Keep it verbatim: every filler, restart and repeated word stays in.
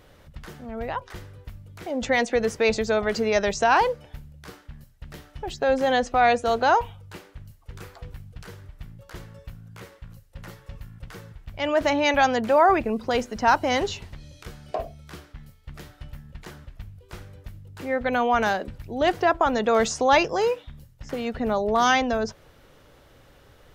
There we go. And transfer the spacers over to the other side. Push those in as far as they'll go. And with a hand on the door, we can place the top hinge. You're going to want to lift up on the door slightly so you can align those